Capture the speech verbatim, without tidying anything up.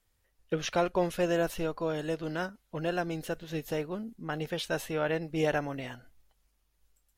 Euskal Konfederazioko eleduna honela mintzatu zitzaigun manifestazioaren biharamunean.